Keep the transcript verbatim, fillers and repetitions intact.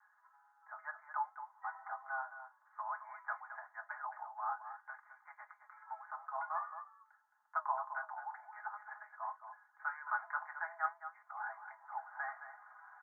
就一啲都都唔敏感啦，所以就會成日俾老婆話對自己嘅 B B 冇心肝咯。不過對普遍嘅男性嚟講，最敏感嘅聲音原來係警號聲。